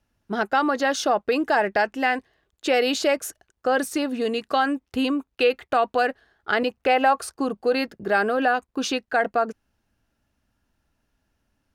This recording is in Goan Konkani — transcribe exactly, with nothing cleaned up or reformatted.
म्हाका म्हज्या शॉपिंग कार्टांतल्यान CherishX cursive unicorn theme cake topper आनी कॅलॉग्स कुरकुरीत ग्रानोला कुशीक काडपाक